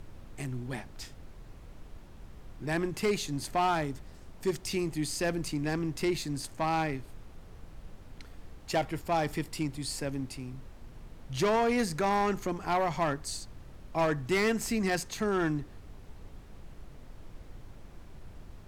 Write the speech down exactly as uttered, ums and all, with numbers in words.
and wept. Lamentations five, fifteen through seventeen. Lamentations five. Chapter five, fifteen through seventeen. Joy is gone from our hearts. Our dancing has turned